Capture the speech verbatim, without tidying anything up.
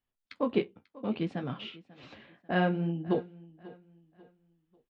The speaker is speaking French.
OK, OK, ça marche. Hem, bon,